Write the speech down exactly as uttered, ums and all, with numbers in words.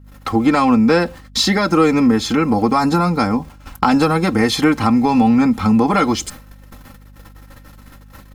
독이 나오는데 씨가 들어있는 매실을 먹어도 안전한가요? 안전하게 매실을 담궈 먹는 방법을 알고 싶습니다.